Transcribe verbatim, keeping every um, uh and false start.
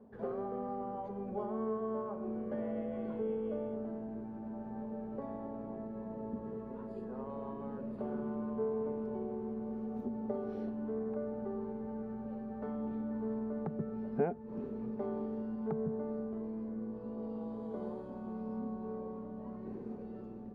Come what may, it's our town. Yeah.